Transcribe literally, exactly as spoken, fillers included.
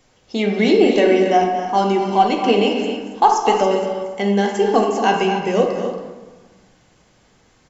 He reiterated how new polyclinics, hospitals, and nursing homes are being built